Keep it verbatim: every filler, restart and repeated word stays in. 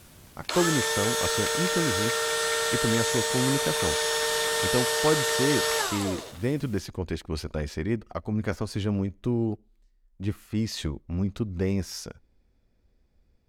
a cognição, a sua inteligência e também a sua comunicação. Então, pode ser que dentro desse contexto que você está inserido, a comunicação seja muito difícil, muito densa.